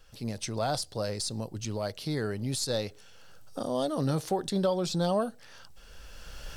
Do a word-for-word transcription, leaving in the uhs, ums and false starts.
looking at your last place and what would you like here? And you say, oh, I don't know, fourteen dollars an hour.